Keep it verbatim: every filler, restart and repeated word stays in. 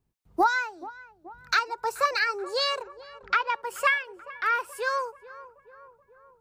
Why? Ada pesan anjir. Ada pesan. Asu.